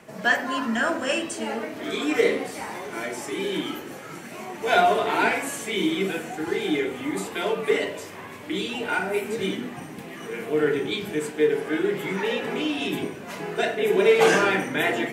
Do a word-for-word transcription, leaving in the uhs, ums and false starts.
but we've no way to eat it. I see. Well, I see the three of you spell bit. B I T. In order to eat this bit of food, you need me. Let me wave my magic